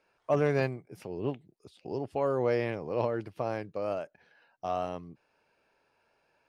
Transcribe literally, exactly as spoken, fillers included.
Other than it's a little, it's a little far away and a little hard to find, but um,